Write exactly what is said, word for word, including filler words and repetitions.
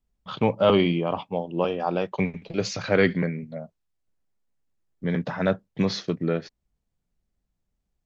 مخنوق قوي يا رحمة، والله عليا كنت لسه خارج من من امتحانات نصف السنة.